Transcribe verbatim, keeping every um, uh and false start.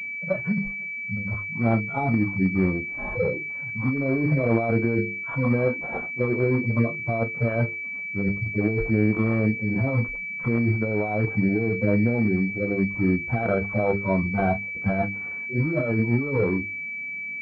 Um, obviously do. You know, we've had a lot of good comments lately about the podcast, and the work we're doing, and how changed their life, and we're by no means willing to pat ourselves on the back. Uh, we are really